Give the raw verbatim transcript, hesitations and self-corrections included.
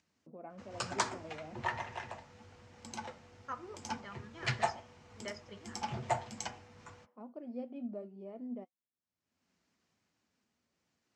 kurang challenging kali ya. Kamu bidangnya apa sih? Industrinya? Aku kerja di bagian dan